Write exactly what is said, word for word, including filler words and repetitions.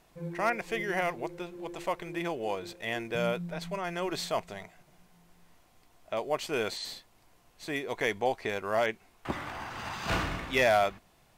trying to figure out what the what the fucking deal was, and uh, that's when I noticed something. Uh, watch this. See, okay, bulkhead, right? Yeah,